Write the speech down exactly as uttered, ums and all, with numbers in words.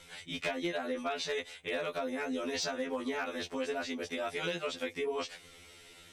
y cayera al embalse en la localidad leonesa de Boñar. Después de las investigaciones, los efectivos